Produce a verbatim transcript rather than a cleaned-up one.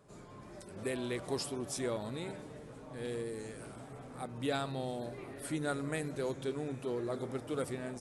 delle costruzioni, eh, abbiamo finalmente ottenuto la copertura finanziaria